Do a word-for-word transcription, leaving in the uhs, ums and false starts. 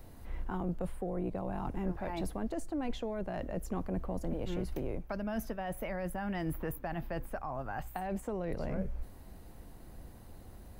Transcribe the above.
um, before you go out and okay. purchase one, just to make sure that it's not going to cause any mm-hmm. issues for you. For the most of us Arizonans, this benefits all of us. Absolutely. That's right.